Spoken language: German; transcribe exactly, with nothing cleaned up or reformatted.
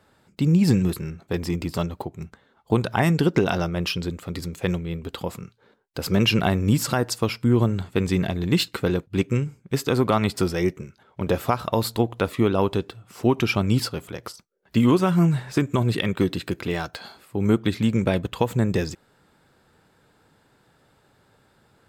die niesen müssen, wenn sie in die Sonne gucken. Rund ein Drittel aller Menschen sind von diesem Phänomen betroffen. Dass Menschen einen Niesreiz verspüren, wenn sie in eine Lichtquelle blicken, ist also gar nicht so selten. Und der Fachausdruck dafür lautet photischer Niesreflex. Die Ursachen sind noch nicht endgültig geklärt. Womöglich liegen bei Betroffenen der